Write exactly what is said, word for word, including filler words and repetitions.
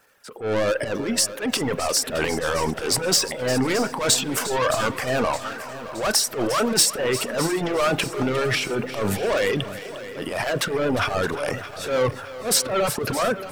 or at least thinking about starting their own business. And we have a question for our panel. What's the one mistake every new entrepreneur should avoid that you had to learn the hard way? So let's start off with Mark.